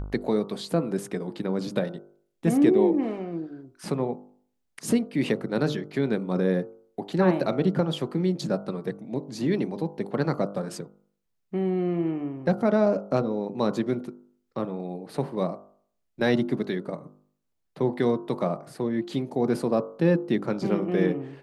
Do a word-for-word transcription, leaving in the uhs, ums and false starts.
ってこようとしたんですけど、沖縄自体に。ですけど、そのせんきゅうひゃくななじゅうきゅうねんまで沖縄ってアメリカの植民地だったので、も自由に戻ってこれなかったんですよ。だからあの、まあ、自分とあの祖父は内陸部というか東京とかそういう近郊で育ってっていう感じなので、